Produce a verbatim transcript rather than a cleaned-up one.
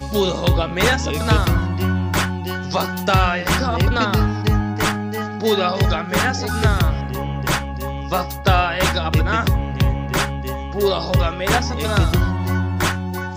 पूरा होगा मेरा सपना, वक्त आएगा अपना। पूरा होगा मेरा सपना, वक्त आएगा अपना। पूरा होगा मेरा सपना।